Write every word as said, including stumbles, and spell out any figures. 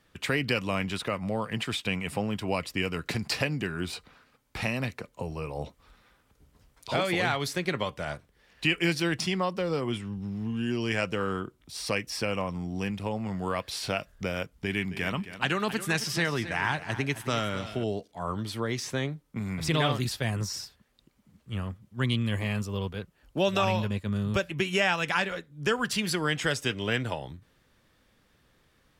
The trade deadline just got more interesting, if only to watch the other contenders panic a little. Hopefully. Oh, yeah, I was thinking about that. Do you, is there a team out there that was really had their sights set on Lindholm and were upset that they didn't they get him? Get him? I don't know if it's necessarily, it's necessarily that. that. I think it's I think the it's whole arms race thing. Mm-hmm. I've seen you a lot know, of these fans, you know, wringing their hands a little bit. Well, wanting no, to make a move. But but yeah, like I there were teams that were interested in Lindholm.